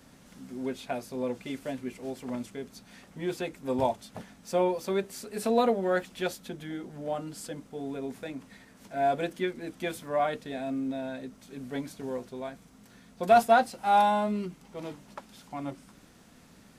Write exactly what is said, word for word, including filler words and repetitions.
which has a lot of keyframes, which also run scripts, music, the lot. So so it's it's a lot of work just to do one simple little thing, uh, but it gives it gives variety, and uh, it it brings the world to life. So that's that. Um, gonna just kind of